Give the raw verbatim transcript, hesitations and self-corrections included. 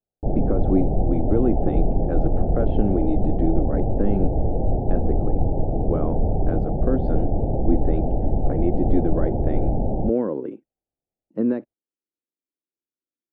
because we, we really think as a profession we need to do the right thing ethically. Well, as a person, we think I need to do the right thing morally. And that